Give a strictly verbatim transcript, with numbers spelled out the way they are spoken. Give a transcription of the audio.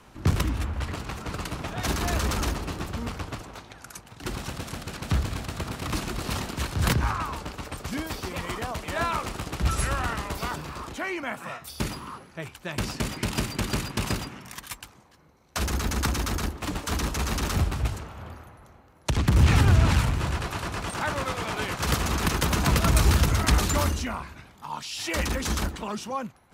Team effort! Hey, thanks. Have a little of this. Gotcha! Oh shit, this is a close one.